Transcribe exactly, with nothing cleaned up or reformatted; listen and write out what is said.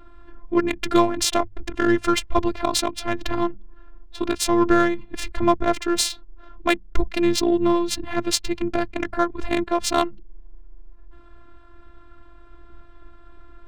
Wouldn't it go and stop at the very first public house outside the town, so that Sowerberry, if you come up after us, might poke in his old nose and have us taken back in a cart with handcuffs on?